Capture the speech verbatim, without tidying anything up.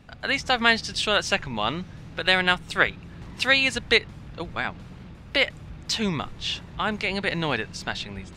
At least I've managed to destroy that second one, but there are now three. Three is a bit... oh wow. Bit too much. I'm getting a bit annoyed at smashing these